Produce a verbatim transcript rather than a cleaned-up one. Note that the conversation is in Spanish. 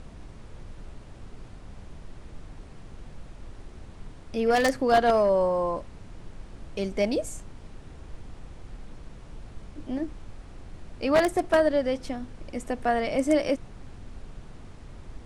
Igual has jugado el tenis, ¿no? Igual está padre, de hecho, está padre. Es el, es